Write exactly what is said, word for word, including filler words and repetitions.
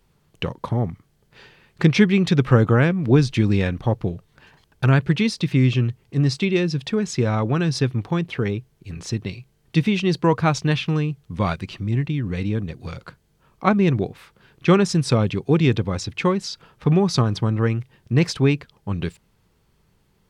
dot com. Contributing to the program was Julianne Popple, and I produced Diffusion in the studios of two S E R one oh seven point three in Sydney. Diffusion is broadcast nationally via the Community Radio Network. I'm Ian Wolfe. Join us inside your audio device of choice for more science wondering next week on Diffusion.